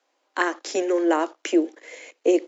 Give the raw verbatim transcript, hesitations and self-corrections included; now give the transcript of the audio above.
a chi non l'ha più. E